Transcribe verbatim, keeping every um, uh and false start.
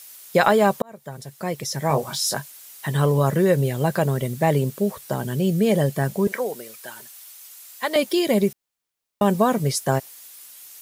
ja ajaa partaansa kaikessa rauhassa. Hän haluaa ryömiä lakanoiden väliin puhtaana niin mieleltään kuin ruumiltaan. Hän ei kiirehdi, vaan varmistaa,